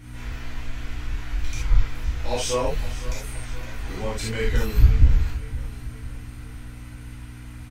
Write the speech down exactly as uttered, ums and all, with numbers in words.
Also, we want to make them